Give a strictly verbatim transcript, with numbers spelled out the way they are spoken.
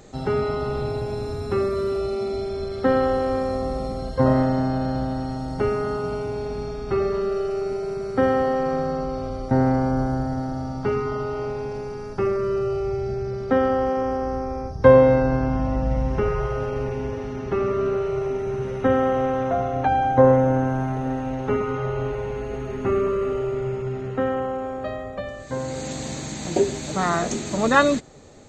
Nah, kemudian